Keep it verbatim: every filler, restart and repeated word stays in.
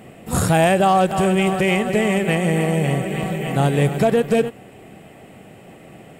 खैरात भी देंदे ने नाले करदे